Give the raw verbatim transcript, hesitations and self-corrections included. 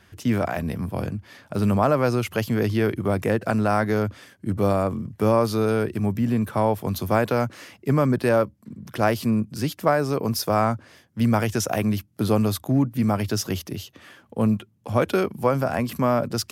Tiefe einnehmen wollen. Also normalerweise sprechen wir hier über Geldanlage, über Börse, Immobilienkauf und so weiter. Immer mit der gleichen Sichtweise, und zwar, wie mache ich das eigentlich besonders gut, wie mache ich das richtig? Und heute wollen wir eigentlich mal das